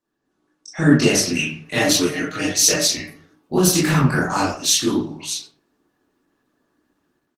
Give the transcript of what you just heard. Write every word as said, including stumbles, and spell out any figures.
Her destiny, as with her predecessor, was to conquer all of the schools.